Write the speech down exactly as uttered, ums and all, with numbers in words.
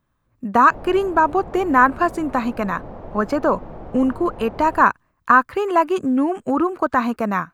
ᱫᱟᱜ ᱠᱤᱨᱤᱧ ᱵᱟᱵᱚᱫ ᱛᱮ ᱱᱟᱨᱵᱷᱟᱥ ᱤᱧ ᱛᱟᱦᱮᱸ ᱠᱟᱱᱟ ᱚᱡᱮ ᱫᱚ ᱩᱱᱠᱩ ᱮᱴᱟᱜᱟᱜ ᱟᱹᱠᱷᱨᱤᱧ ᱞᱟᱹᱜᱤᱫ ᱧᱩᱢ ᱩᱨᱩᱢ ᱠᱚ ᱛᱟᱦᱮᱸ ᱠᱟᱱᱟ ᱾